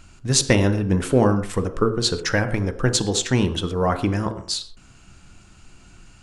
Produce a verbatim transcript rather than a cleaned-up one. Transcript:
This band had been formed for the purpose of trapping the principal streams of the Rocky Mountains.